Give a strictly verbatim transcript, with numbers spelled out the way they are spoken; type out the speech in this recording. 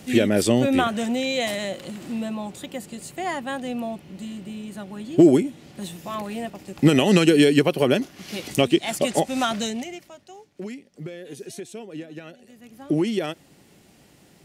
Puis, puis Amazon... Tu peux puis... m'en donner, euh, me montrer qu'est-ce que tu fais avant de mon... des, des envoyer? Oui, oui. Parce que je ne veux pas envoyer n'importe quoi. Non, non, non, il n'y a, a pas de problème. Okay. Okay. Est-ce que tu on... peux m'en donner des photos? Oui, bien, c'est ça. Y a, y a... Des exemples? Oui, il y a...